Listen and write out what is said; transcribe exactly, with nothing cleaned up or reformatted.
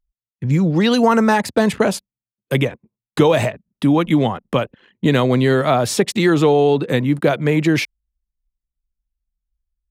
If you really want to max bench press, again, go ahead, do what you want. But, you know, when you're uh, sixty years old and you've got major